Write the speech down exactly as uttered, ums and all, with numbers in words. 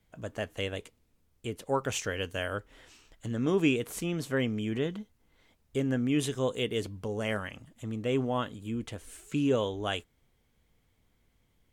but that they like it's orchestrated there. In the movie, it seems very muted. In the musical, it is blaring. I mean, they want you to feel like